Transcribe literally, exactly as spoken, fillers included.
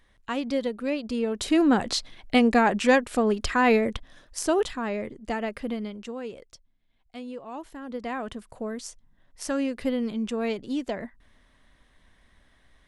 I did a great deal too much and got dreadfully tired, so tired that I couldn't enjoy it. And you all found it out, of course, so you couldn't enjoy it either.